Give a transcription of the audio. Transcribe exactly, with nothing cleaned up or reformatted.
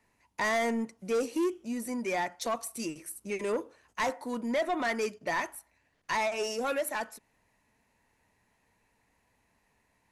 and they eat using their chopsticks, you know. I could never manage that. I always had to